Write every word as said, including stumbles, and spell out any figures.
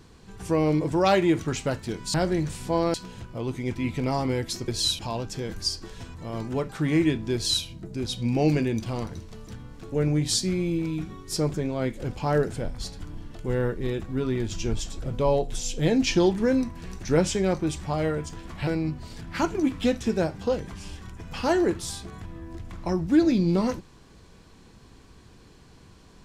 from a variety of perspectives. Having fun, uh, looking at the economics, the politics, um, what created this, this moment in time. When we see something like a Pirate Fest, where it really is just adults and children dressing up as pirates, and how did we get to that place? Pirates are really not